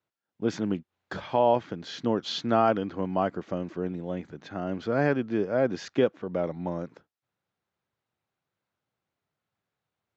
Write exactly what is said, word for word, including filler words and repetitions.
listen to me cough and snort snot into a microphone for any length of time. So I had to do, I had to skip for about a month.